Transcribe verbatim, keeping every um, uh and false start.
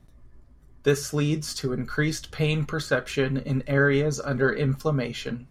This leads to increased pain perception in areas under inflammation.